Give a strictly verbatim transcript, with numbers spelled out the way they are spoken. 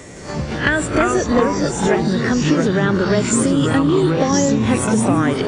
As desert locusts threaten countries around the Red Sea, a new biome has divided.